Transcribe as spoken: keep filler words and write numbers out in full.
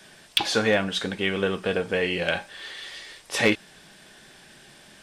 So yeah, I'm just going to give you a little bit of a uh, taste.